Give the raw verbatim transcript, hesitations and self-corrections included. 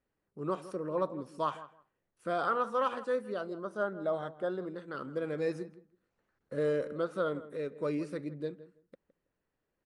ونحصر الغلط من الصح. فانا صراحه شايف يعني مثلا لو هتكلم ان احنا عندنا نماذج آه، مثلا آه، كويسه جدا